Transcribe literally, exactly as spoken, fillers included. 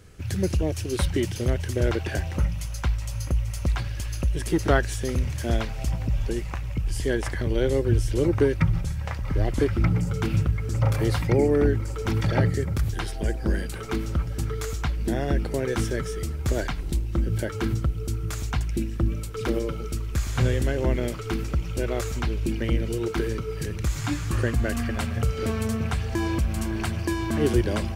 Too much loss of the speed, so not too bad of a tackle. Just keep practicing. Um, so you see I just kind of let it over just a little bit, drop it, face forward, tack it, just like Miranda. Not quite as sexy, but effective. So you know, you might want to let off from the rein a little bit and crank back in on it, but usually don't.